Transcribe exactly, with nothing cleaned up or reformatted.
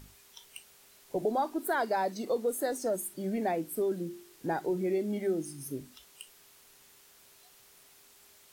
Okpomọkụ taa ga-adị ogo Celsius iri na itoolu na ohere mmiri ozuzo.